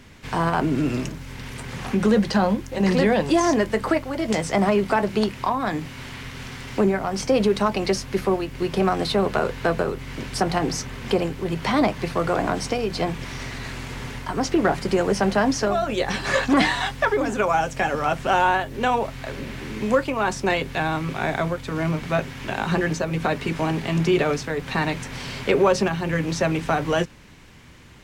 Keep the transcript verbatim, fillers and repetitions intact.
um, glib tongue and glib, endurance. Yeah, and the, the quick-wittedness, and how you've got to be on when you're on stage. You were talking just before we, we came on the show about about sometimes getting really panicked before going on stage, and that must be rough to deal with sometimes. So. Well, yeah. Every once in a while, it's kind of rough. Uh, no, working last night, um, I, I worked a room of about uh, one hundred seventy-five people, and, and indeed, I was very panicked. It wasn't one hundred seventy-five lesbians.